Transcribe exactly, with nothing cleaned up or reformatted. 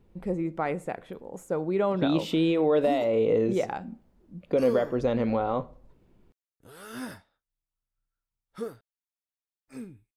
because he's bisexual, so we don't know. He, she, or they is yeah. going to represent him well.